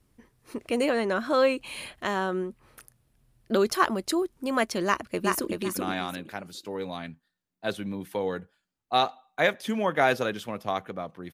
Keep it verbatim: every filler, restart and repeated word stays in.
Cái điều này nó hơi um, đối chọi một chút, nhưng mà trở lại cái ví dụ cái ví dụ on and kind of a storyline as we move forward. Uh, I have two more guys that I just want to talk about briefly.